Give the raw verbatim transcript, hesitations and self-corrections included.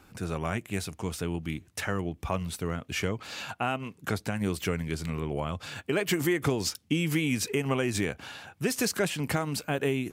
as I like. Yes, of course, there will be terrible puns throughout the show, um, because Daniel's joining us in a little while. Electric vehicles, E Vs in Malaysia. This discussion comes at a